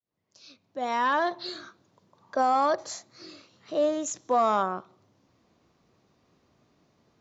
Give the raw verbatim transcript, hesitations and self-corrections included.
Bear got his ball.